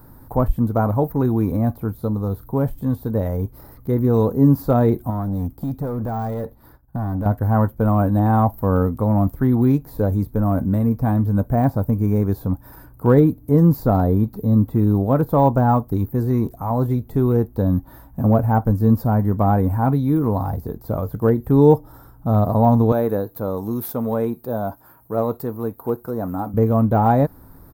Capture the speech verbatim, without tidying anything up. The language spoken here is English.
questions about it. Hopefully we answered some of those questions today, gave you a little insight on the keto diet. Uh, Doctor Howard's been on it now for going on three weeks. Uh, he's been on it many times in the past. I think he gave us some great insight into what it's all about, the physiology to it, and, and what happens inside your body and how to utilize it. So it's a great tool uh, along the way to, to lose some weight uh, relatively quickly. I'm not big on diet.